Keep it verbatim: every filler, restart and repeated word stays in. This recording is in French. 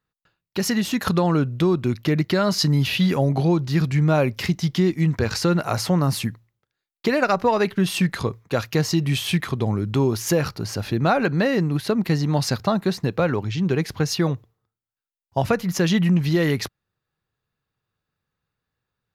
Casser du sucre dans le dos de quelqu'un signifie en gros dire du mal, critiquer une personne à son insu. Quel est le rapport avec le sucre ? Car casser du sucre dans le dos, certes, ça fait mal, mais nous sommes quasiment certains que ce n'est pas l'origine de l'expression. En fait, il s'agit d'une vieille expression.